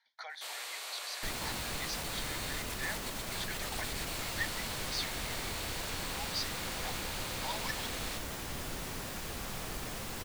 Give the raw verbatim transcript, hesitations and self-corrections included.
colle sur le livre parce que c'est des coordonnées, ça peut se faire parce que tu crois qu'il faut donner des conditions. Non, c'est